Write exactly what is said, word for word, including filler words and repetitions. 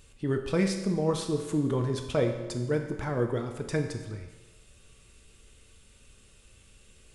He replaced the morsel of food on his plate and read the paragraph attentively.